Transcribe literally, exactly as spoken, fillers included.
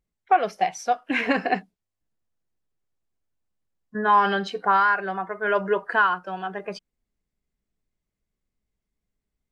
Fa lo stesso. No, non ci parlo, ma proprio l'ho bloccato, ma perché ci